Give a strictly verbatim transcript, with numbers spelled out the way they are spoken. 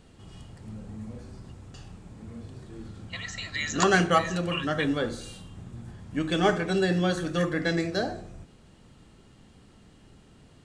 No, no, I am talking about not invoice. You cannot return the invoice without returning the